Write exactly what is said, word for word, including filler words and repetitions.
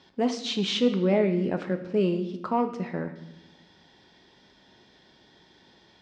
Lest she should weary of her play, he called to her.